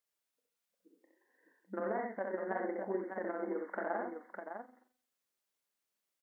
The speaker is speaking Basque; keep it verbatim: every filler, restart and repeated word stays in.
Nola esaten da leku izen hori euskaraz?